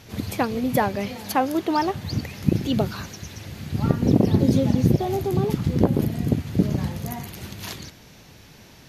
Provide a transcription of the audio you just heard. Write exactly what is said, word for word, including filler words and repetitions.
चांगली जागा आहे. सांगू तुम्हाला, ती बघा, जे दिसतं ना तुम्हाला